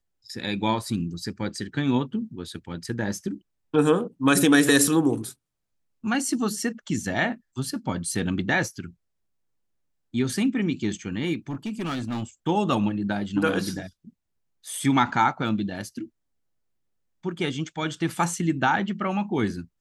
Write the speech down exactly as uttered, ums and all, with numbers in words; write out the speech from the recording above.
É igual assim, você pode ser canhoto, você pode ser destro, Aham. Mas tem mais destro no mundo. mas se você quiser, você pode ser ambidestro. E eu sempre me questionei por que que nós não, toda a humanidade não é Não, ambidestra. Se o macaco é ambidestro, porque a gente pode ter facilidade para uma coisa.